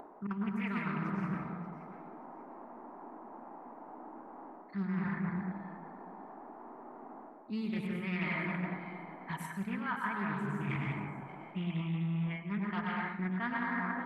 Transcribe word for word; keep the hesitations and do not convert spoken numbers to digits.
いいですね。あ、それはありですね。えー、なんか、なかなか